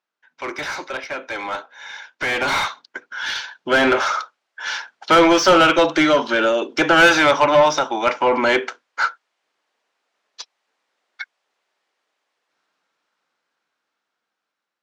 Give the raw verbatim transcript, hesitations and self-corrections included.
¿Por qué no traje a tema? Pero bueno, fue un gusto hablar contigo, pero ¿qué te parece si mejor vamos a jugar Fortnite?